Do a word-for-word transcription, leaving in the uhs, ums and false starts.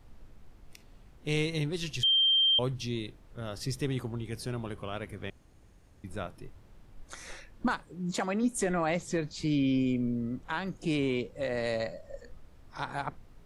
E, e invece ci sono oggi uh, sistemi di comunicazione molecolare che vengono utilizzati. Ma diciamo iniziano a esserci anche eh, a, a